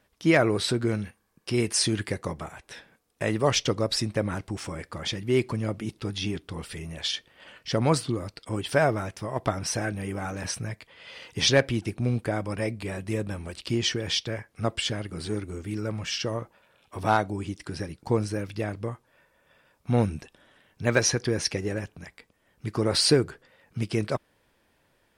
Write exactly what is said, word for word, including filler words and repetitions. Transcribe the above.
Kiálló szögön két szürke kabát. Egy vastagabb, szinte már pufajkas, egy vékonyabb, itt-ott zsírtól fényes. S a mozdulat, ahogy felváltva apám szárnyaivá lesznek, és repítik munkába reggel, délben vagy késő este, napsárga zörgő villamossal, a Vágóhíd közeli konzervgyárba. Mondd, nevezhető ez kegyeletnek? Mikor a szög, miként a